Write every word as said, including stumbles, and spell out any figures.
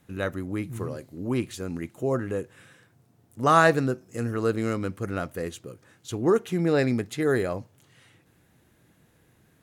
every week mm-hmm. for like weeks and recorded it live in the in her living room and put it on Facebook. So we're accumulating material.